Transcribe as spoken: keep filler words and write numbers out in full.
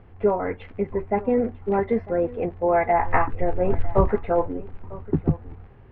George is the second largest lake in Florida after Lake Okeechobee.